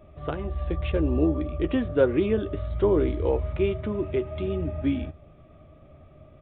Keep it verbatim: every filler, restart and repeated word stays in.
science fiction movie. It is the real story of K two eighteen B.